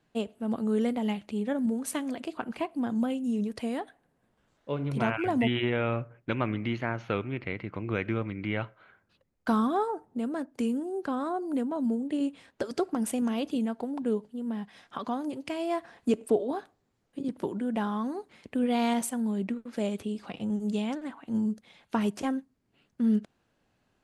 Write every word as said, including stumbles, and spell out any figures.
đẹp và mọi người lên Đà Lạt thì rất là muốn săn lại cái khoảnh khắc mà mây nhiều như thế á. Ô nhưng Thì đó mà cũng là một đi ờ, nếu mà mình đi ra sớm như thế thì có người đưa mình đi không? có, nếu mà tiếng có nếu mà muốn đi tự túc bằng xe máy thì nó cũng được, nhưng mà họ có những cái á, dịch vụ á, cái dịch vụ đưa đón, đưa ra xong rồi đưa về thì khoảng giá là khoảng vài trăm. Ừ.